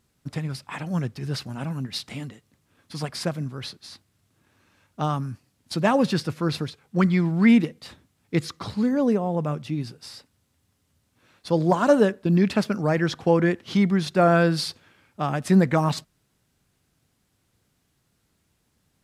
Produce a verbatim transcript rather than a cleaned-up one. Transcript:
And Tanya goes, I don't want to do this one. I don't understand it. So it's like seven verses. Um, so that was just the first verse. When you read it, it's clearly all about Jesus. So a lot of the, the New Testament writers quote it. Hebrews does. Uh, it's in the gospel.